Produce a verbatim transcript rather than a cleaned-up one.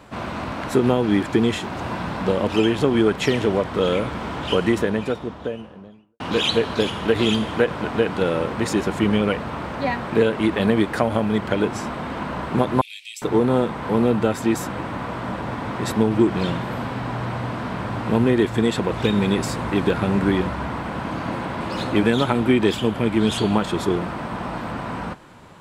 So now we finish the observation, so we will change the water for this and then just put ten and then let let let, let him let let the this is a female, right? Yeah. Let her eat and then we count how many pellets. Not not the owner owner does this. It's no good, you know. Normally they finish about ten minutes if they're hungry. If they're not hungry, there's no point giving so much also.